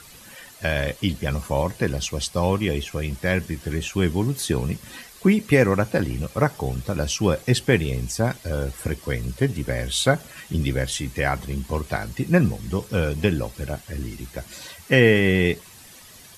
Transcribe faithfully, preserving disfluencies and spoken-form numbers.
Eh, il pianoforte, la sua storia, i suoi interpreti, le sue evoluzioni. Qui Piero Ratalino racconta la sua esperienza eh, frequente, diversa, in diversi teatri importanti nel mondo eh, dell'opera lirica. E